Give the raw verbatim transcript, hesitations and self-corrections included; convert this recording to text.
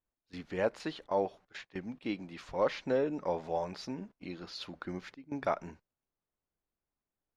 Sie wehrt sich auch bestimmt gegen die vorschnellen Avancen ihres zukünftigen Gatten.